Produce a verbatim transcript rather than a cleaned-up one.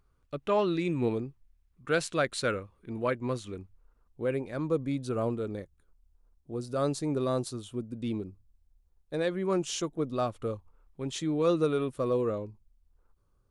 A tall, lean woman, dressed like Sarah in white muslin, wearing amber beads around her neck, was dancing the lances with the demon, and everyone shook with laughter when she whirled the little fellow around.